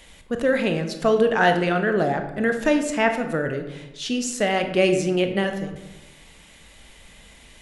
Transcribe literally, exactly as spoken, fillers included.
With her hands folded idly on her lap and her face half averted, she sat gazing at nothing.